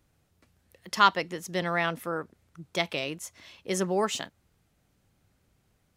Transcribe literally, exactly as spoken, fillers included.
topic that's been around for decades is abortion.